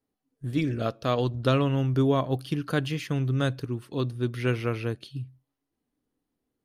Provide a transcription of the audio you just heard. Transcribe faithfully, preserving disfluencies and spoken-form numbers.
"Willa ta oddaloną była o kilkadziesiąt metrów od wybrzeża rzeki."